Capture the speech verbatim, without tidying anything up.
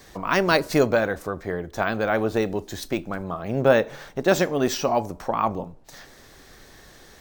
I might feel better for a period of time that I was able to speak my mind, but it doesn't really solve the problem.